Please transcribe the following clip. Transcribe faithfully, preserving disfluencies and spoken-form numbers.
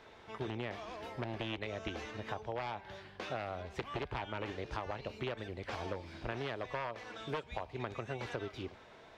คุณเนี่ยมันดีในอดีตนะครับเพราะว่าสิบปีที่ผ่านมาเราอยู่ในภาวะดอกเบี้ยมันอยู่ในขาลงเพราะนั้นเนี่ยเราก็เลือกพอร์ตที่มันค่อนข้างคอนเซอร์เวทีฟ